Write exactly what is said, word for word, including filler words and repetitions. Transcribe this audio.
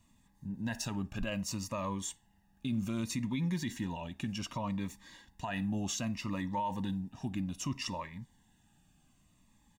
Neto and Podence as those inverted wingers, if you like, and just kind of playing more centrally rather than hugging the touchline.